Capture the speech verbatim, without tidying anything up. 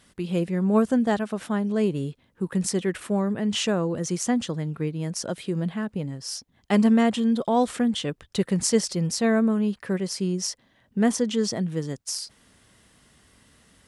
behavior more than that of a fine lady who considered form and show as essential ingredients of human happiness, and imagined all friendship to consist in ceremony, courtesies, messages, and visits.